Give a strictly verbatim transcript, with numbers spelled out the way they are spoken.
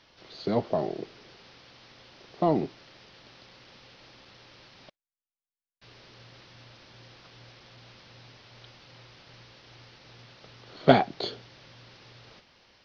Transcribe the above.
Cell phone. Phone. Fat.